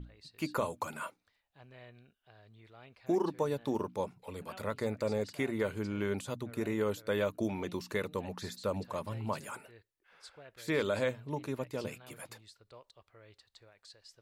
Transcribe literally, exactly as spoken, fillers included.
kaukana. Urpo ja Turpo olivat rakentaneet kirjahyllyyn satukirjoista ja kummituskertomuksista mukavan majan. Siellä he lukivat ja leikkivät.